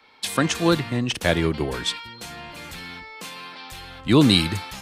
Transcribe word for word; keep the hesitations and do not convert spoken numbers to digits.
Frenchwood hinged patio doors. You'll need